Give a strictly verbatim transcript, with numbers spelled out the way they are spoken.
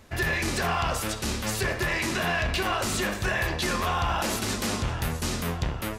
Dust, sitting there 'cause you think you must.